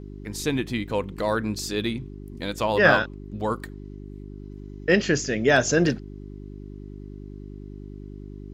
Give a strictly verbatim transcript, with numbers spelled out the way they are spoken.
I can send it to you, called Garden City, and it's all yeah. about work. Interesting. Yeah, send it.